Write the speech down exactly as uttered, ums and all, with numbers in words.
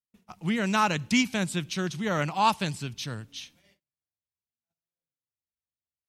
we are not a defensive church. We are an offensive church.